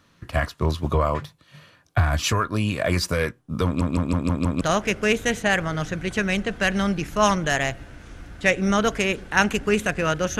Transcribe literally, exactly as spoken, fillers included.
Your tax bills will go out uh, shortly. I guess the, the... Che queste servono semplicemente per non diffondere, cioè in modo che anche questa che ho addosso